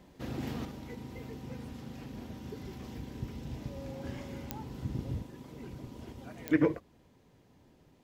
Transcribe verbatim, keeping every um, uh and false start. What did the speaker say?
Libo.